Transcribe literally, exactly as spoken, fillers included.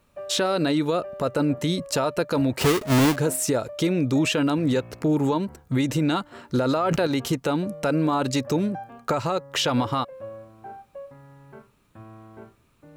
ಶ ನೈವ ಪತಂತಿ ಚಾತಕಮುಖೇ ಮೇಘಸ್ಯ ಕಿಂ ದೂಷಣಂ ಯತ್ಪೂರ್ವಂ ವಿಧಿನ ಲಲಾಟಲಿಖಿತಂ ತನ್ಮಾರ್ಜಿತುಂ ಕಃ ಕ್ಷಮಃ.